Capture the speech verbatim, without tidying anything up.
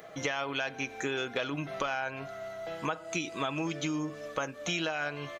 jauh lagi ke Galumpang, Maki Mamuju, Pantilang,